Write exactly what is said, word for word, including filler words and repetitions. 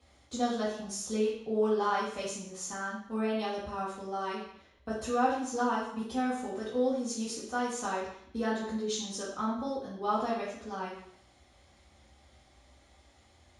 Do not let him sleep or lie facing the sun or any other powerful light, but throughout his life be careful that all his use at thy side be under conditions of ample and well-directed light.